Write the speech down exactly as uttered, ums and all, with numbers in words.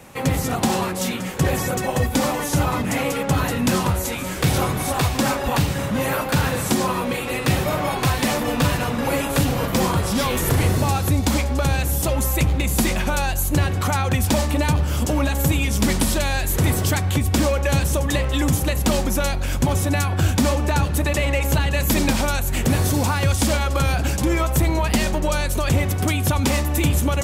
Mossing out, no doubt, to the day they slide us in the hearse. Natural high or sherbet, do your thing, whatever works. Not here to preach, I'm here to teach.